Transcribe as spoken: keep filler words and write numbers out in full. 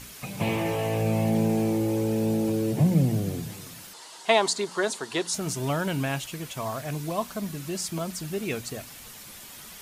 Hey, I'm Steve Prince for Gibson's Learn and Master Guitar, and welcome to this month's video tip.